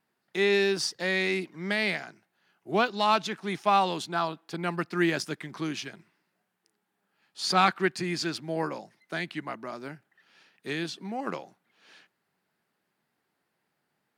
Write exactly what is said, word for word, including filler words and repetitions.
is a man. What logically follows now to number three as the conclusion? Socrates is mortal. Thank you, my brother. Is mortal.